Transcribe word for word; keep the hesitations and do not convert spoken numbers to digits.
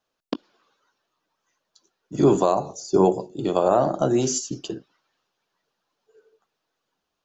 Yuba tuɣ yebɣa ad yessikel.